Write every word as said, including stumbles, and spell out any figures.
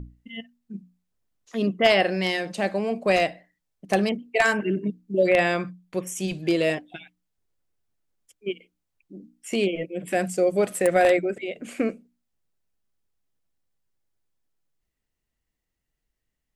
interne, cioè comunque è talmente grande il mondo che è impossibile. Cioè, sì, sì, nel senso forse farei così.